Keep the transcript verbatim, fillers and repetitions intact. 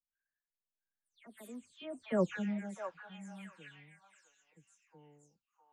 なんかリスケってお金がかかりますよね。結構。